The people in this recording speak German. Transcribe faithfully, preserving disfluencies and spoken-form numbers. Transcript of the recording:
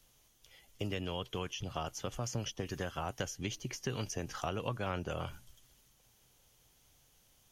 In der Norddeutschen Ratsverfassung stellte der Rat das wichtigste und zentrale Organ dar.